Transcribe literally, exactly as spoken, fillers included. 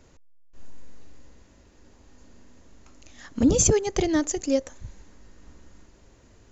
мне сегодня тринадцать лет